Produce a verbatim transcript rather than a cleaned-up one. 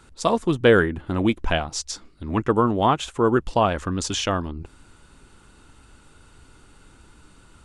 South was buried, and a week passed, and Winterbourne watched for a reply from Missus Sharman.